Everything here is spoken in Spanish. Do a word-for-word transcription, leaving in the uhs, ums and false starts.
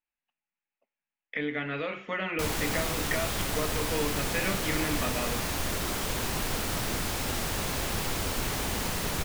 El ganador fueron los Chicago Cubs cuatro juegos a cero y un empatado.